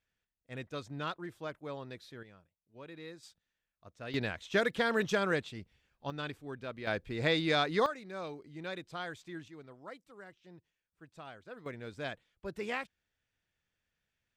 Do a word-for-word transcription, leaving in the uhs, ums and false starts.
and it does not reflect well on Nick Sirianni. What it is, I'll tell you next. Joe DeCamara and John Ritchie on ninety-four W I P. Hey, uh, you already know United Tire steers you in the right direction for tires. Everybody knows that. But they act.